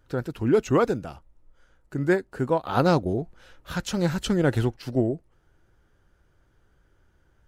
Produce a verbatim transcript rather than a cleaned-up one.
들한테 돌려줘야 된다. 근데 그거 안 하고 하청에 하청이나 계속 주고